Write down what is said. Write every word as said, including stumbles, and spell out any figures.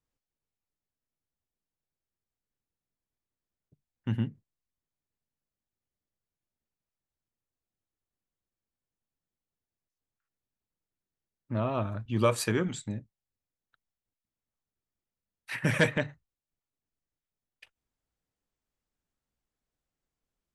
Hı hı. Aa, yulaf seviyor musun ya?